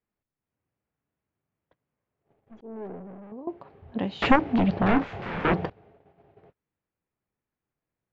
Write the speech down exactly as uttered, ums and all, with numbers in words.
Генеральный налог, расчет девятнадцатый год.